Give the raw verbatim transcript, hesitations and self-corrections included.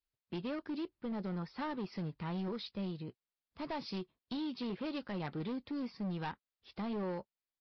ビデオクリップなどのサービスに対応している。ただし、イージーフェリカや Bluetooth には非対応。